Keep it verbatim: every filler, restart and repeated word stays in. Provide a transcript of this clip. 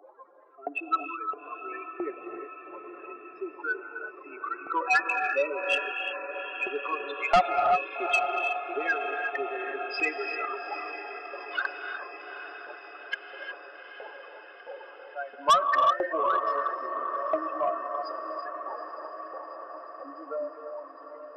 Mark the boards and